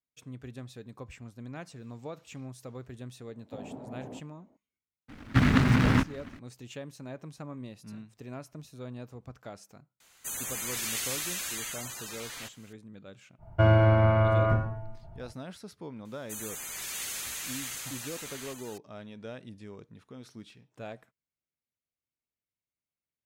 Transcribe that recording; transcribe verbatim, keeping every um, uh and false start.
не придем сегодня к общему знаменателю, но вот к чему с тобой придем сегодня точно. Знаешь к чему? Через лет мы встречаемся на этом самом месте, mm. в тринадцатом сезоне этого подкаста. И подводим итоги и решаем, что делать с нашими жизнями дальше. Идет? Я знаешь, что вспомнил? Да, идет. И, идет это глагол, а не да, идиот. Ни в коем случае. Так.